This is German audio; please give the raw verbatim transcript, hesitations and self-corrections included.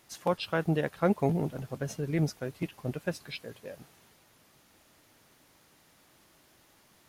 Das Fortschreiten der Erkrankung und eine verbesserte Lebensqualität konnte festgestellt werden.